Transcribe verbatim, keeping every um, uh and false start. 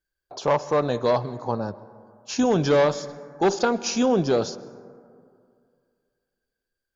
اطراف را نگاه می کند. کی اونجاست؟ گفتم کی اونجاست؟